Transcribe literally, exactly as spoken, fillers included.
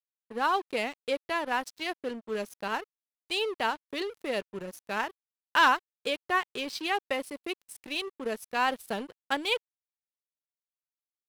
रावकेँ एकटा राष्ट्रीय फिल्म पुरस्कार, तीनटा फिल्मफेयर पुरस्कार आ एकटा एशिया पैसिफिक स्क्रीन पुरस्कार सङ्ग अनेक